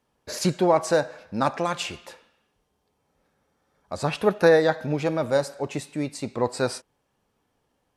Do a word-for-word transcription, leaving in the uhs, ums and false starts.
situace natlačit. A za čtvrté, jak můžeme vést očišťující proces